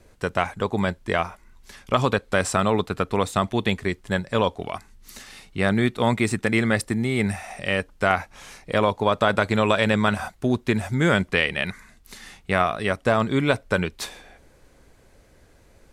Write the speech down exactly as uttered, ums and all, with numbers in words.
tätä dokumenttia rahoitettaessa on ollut, että tulossa on Putin-kriittinen elokuva. Ja nyt onkin sitten ilmeisesti niin, että elokuva taitaakin olla enemmän Putin-myönteinen. Ja, ja tämä on yllättänyt